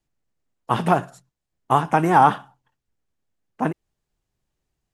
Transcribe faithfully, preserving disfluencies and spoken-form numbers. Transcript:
อ๋อตอนอ๋อตอนนี้เหรอ